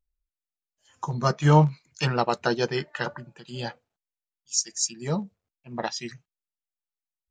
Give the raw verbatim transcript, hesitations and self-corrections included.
Combatió en la batalla de Carpintería y se exilió en Brasil.